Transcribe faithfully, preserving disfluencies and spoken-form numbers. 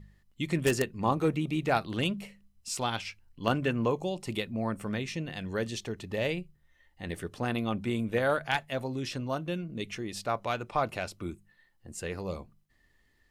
You can visit mongodb.link slash London Local to get more information and register today. And if you're planning on being there at Evolution London, make sure you stop by the podcast booth and say hello.